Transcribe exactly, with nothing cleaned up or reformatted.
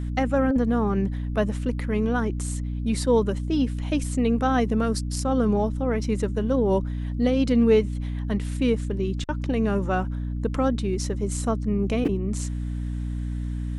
Ever and anon, by the flickering lights, you saw the thief hastening by the most solemn authorities of the law, laden with, and fearfully chuckling over, the produce of his sudden gains.